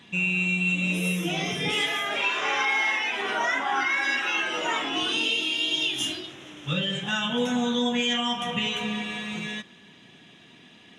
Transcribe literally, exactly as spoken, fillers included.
قل أعوذ برب